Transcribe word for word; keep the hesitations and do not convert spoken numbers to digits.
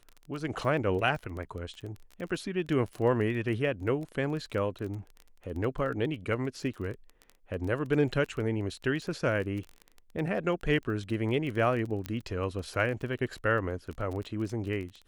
was inclined to laugh at my question, and proceeded to inform me that he had no family skeleton, had no part in any government secret, had never been in touch with any mysterious society, and had no papers giving any valuable details of scientific experiments upon which he was engaged.